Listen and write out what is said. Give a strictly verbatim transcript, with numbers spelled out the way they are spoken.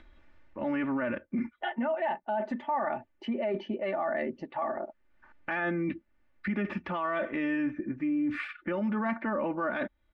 I've only ever read it. Uh, no, yeah, uh, Tatara, T A T A R A, Tatara. And Peter Tatara is the film director over at